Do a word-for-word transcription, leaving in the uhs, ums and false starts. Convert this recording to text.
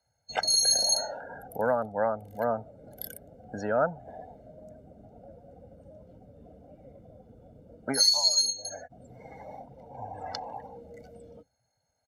We're on, we're on, we're on. Is he on? We are on.